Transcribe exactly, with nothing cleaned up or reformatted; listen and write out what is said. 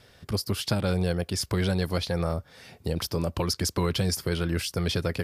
po prostu szczere, nie wiem, jakieś spojrzenie właśnie na, nie wiem, czy to na polskie społeczeństwo, jeżeli już chcemy się tak